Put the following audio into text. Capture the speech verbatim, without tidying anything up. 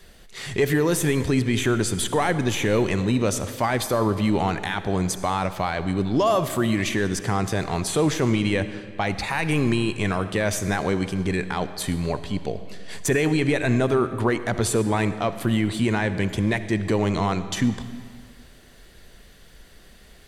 If you're listening, please be sure to subscribe to the show and leave us a five-star review on Apple and Spotify. We would love for you to share this content on social media by tagging me and our guests, and that way we can get it out to more people. Today, we have yet another great episode lined up for you. He and I have been connected going on two